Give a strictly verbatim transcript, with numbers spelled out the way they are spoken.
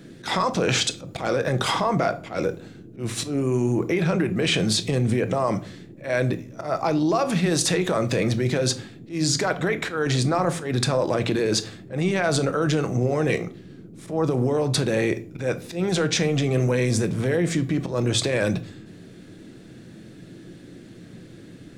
accomplished pilot and combat pilot who flew eight hundred missions in Vietnam. And uh, I love his take on things because he's got great courage. He's not afraid to tell it like it is. And he has an urgent warning for the world today that things are changing in ways that very few people understand.